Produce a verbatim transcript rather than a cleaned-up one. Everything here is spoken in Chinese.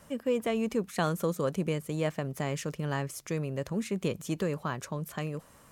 也可以在 YouTube 上搜索 T B S E F M， 在收听 Live Streaming 的同时点击对话窗参与。